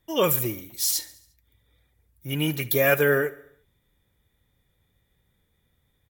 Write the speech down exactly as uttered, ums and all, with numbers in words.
all of these. You need to gather